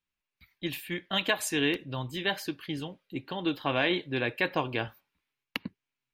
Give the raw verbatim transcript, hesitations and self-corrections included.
Il fut incarcéré dans diverses prisons et camps de travail de la katorga.